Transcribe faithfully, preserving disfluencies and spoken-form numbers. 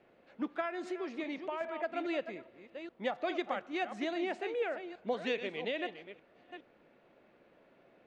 Nuk ka rëndësi kush vjen i pari për katërmbëdhjetë. Mjafton që partia të zgjedhë njerëz të mirë. Mos zgjedhë kriminalët.